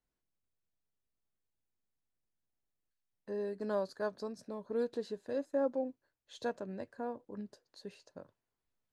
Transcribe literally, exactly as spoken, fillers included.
Äh, genau, es gab sonst noch rötliche Fellfärbung, Stadt am Neckar und Züchter.